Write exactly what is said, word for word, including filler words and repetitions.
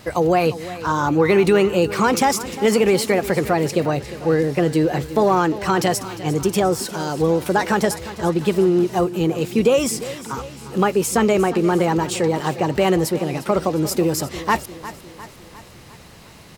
away. Um, we're going to be doing a contest. It isn't going to be a straight up frickin' Fridays giveaway. We're going to do a full on contest, and the details uh, will for that contest I'll be giving out in a few days. Uh, it might be Sunday, might be Monday. I'm not sure yet. I've got a band in this weekend. I got Protocol in the studio, so after